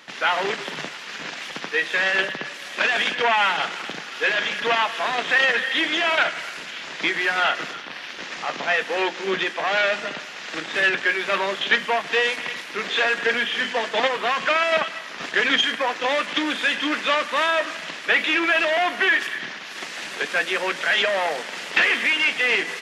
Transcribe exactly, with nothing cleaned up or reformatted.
Sa route, c'est celle de la victoire, de la victoire française qui vient, qui vient après beaucoup d'épreuves, toutes celles que nous avons supportées, toutes celles que nous supporterons encore, que nous supporterons tous et toutes ensemble, mais qui nous mèneront au but, c'est-à-dire au triomphe définitif.